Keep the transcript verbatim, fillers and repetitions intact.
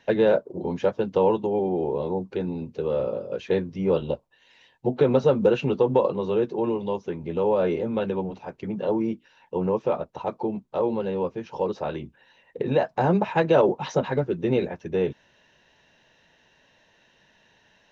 حاجة، ومش عارف انت برضه ممكن تبقى شايف دي ولا لا. ممكن مثلا بلاش نطبق نظرية all or nothing، اللي هو يا إما نبقى متحكمين قوي أو نوافق على التحكم أو ما نوافقش خالص عليه. لا، أهم حاجة أو أحسن حاجة في الدنيا الاعتدال.